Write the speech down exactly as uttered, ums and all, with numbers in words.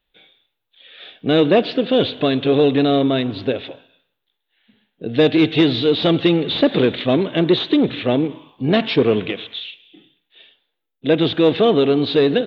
Now, that's the first point to hold in our minds, therefore, that it is something separate from and distinct from natural gifts. Let us go further and say that